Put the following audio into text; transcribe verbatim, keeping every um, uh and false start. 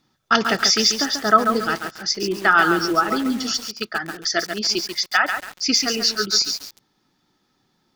El taxista estarà obligat a facilitar a l'usuari un justificant del servici prestat si se li sol·licita.